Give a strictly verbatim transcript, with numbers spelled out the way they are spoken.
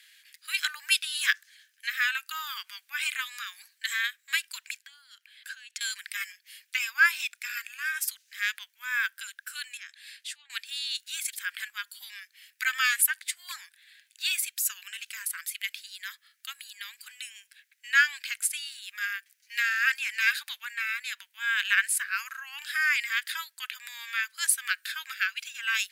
เฮ้ยอารมณ์ไม่ดีอ่ะนะคะแล้วก็บอกว่าให้เราเหมานะคะไม่กดมิเตอร์เคยเจอเหมือนกันแต่ว่าเหตุการณ์ล่าสุดนะคะบอกว่าเกิดขึ้นเนี่ยช่วงวันที่ยี่สิบสามธันวาคมประมาณสักช่วงยี่สิบสองนาฬิกาสามสิบนาทีเนาะก็มีน้องคนหนึ่งนั่งแท็กซี่มาน้าเนี่ยน้าเขาบอกว่าน้าเนี่ยบอกว่าหลานสาวร้องไห้นะคะเข้ากทมมาเพื่อสมัครเข้ามหาวิทยาลัย